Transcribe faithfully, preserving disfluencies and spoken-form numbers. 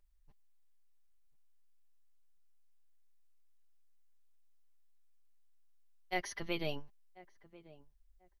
Excavating, excavating, excavating.